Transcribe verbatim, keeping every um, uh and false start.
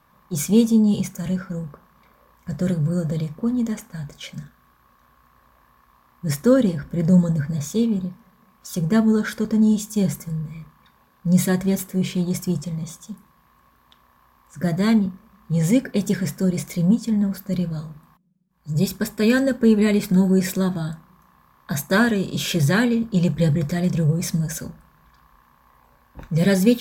и сведения из старых рук, которых было далеко недостаточно. В историях, придуманных на севере, всегда было что-то неестественное, не соответствующее действительности. С годами язык этих историй стремительно устаревал. Здесь постоянно появлялись новые слова, а старые исчезали или приобретали другой смысл. Для разведчиков